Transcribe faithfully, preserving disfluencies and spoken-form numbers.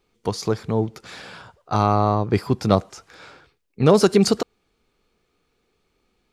poslechnout a vychutnat. No, zatímco ta